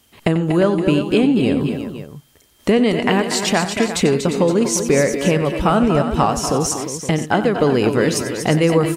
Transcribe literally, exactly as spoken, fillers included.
and will be in you. Then in Acts chapter two, the Holy Spirit came upon the apostles and other believers, and they were